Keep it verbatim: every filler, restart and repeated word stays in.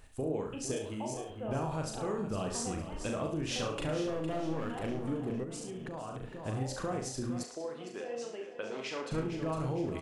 For, said he, thou hast earned thy sleep, and others shall carry on thy work, and reveal the mercy of God and his Christ to these poor heathens, that they shall turn to God wholly.